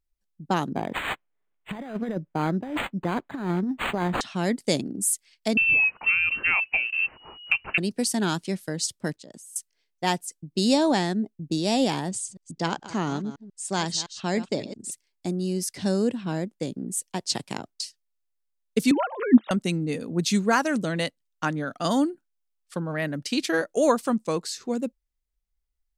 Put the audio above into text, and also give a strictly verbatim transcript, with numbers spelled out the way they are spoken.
Bombas. Head over to bombas.com slash hard things and twenty percent off your first purchase. That's B-O-M-B-A-S dot com slash hard things and use code hard things at checkout. If you want to learn something new, would you rather learn it on your own, from a random teacher, or from folks who are the